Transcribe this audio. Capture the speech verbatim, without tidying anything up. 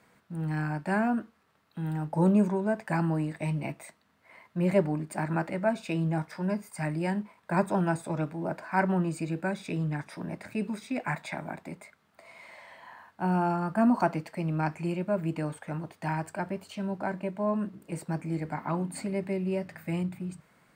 და გონივრულად გამოიყენეთ. მიღებული წარმატება შეინარჩუნეთ ძალიან გაწონასწორებულად, ჰარმონიზირება შეინარჩუნეთ, ხიბლში არ ჩავარდეთ. გამოხატეთ თქვენი მადლიერება ვიდეოს ქვემოთ დააწყაბეთ ჩემო კარგებო, ეს მადლიერება აუცილებელია თქვენთვის.